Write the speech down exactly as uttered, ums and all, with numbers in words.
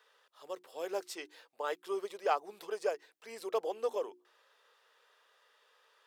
আমার ভয় লাগছে, মাইক্রোওয়েভে যদি আগুন ধরে যায়। প্লিজ ওটা বন্ধ করো।